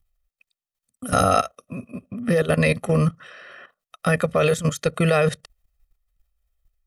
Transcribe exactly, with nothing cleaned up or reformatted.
ää, vielä niin kuin aika paljon semmoista kyläyhteistyötä